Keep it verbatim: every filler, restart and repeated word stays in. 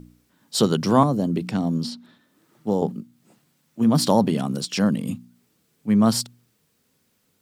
So the draw then becomes, well, we must all be on this journey. We must